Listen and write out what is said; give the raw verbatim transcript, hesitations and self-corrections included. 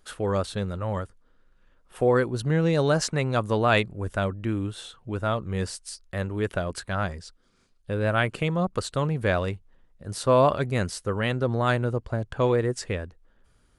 for us in the north, for it was merely a lessening of the light without dews, without mists, and without skies, that I came up a stony valley and saw against the random line of the plateau at its head